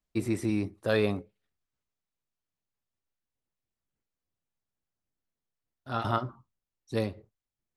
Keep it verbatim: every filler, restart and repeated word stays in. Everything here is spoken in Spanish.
Sí, sí, sí, está bien. Ajá, sí.